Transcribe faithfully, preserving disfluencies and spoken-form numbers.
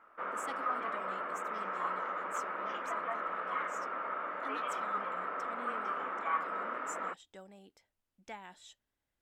The second way to donate is through the main Red Circle website for the podcast, and that's found at tinyurl.com slash donate dash